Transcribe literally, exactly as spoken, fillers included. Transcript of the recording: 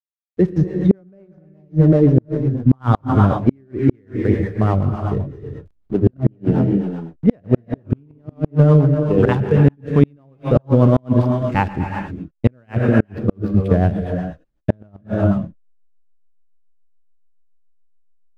This is, you're amazing, man. You're amazing. You smile, you know, ear to ear, great smile and shit. With his, you know, yeah, with his beanie on, you know, rapping in between all the stuff going on, just happy, interacting with his folks in chat. And, um,